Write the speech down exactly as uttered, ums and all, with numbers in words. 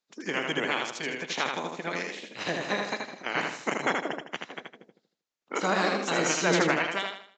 you know, the new house to the chapel affiliation. So I, I assume,